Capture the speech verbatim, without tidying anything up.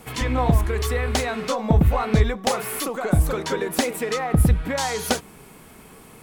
Кино, вскрытие вен, дома в ванной, любовь, сука. Сколько людей теряет себя из-за